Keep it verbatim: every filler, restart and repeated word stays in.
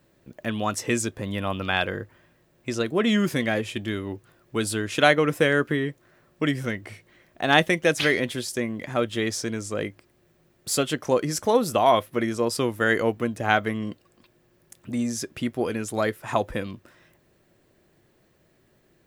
and wants his opinion on the matter. He's like, what do you think I should do, Wizard? Should I go to therapy? What do you think? And I think that's very interesting how Jason is like such a close, he's closed off, but he's also very open to having these people in his life help him.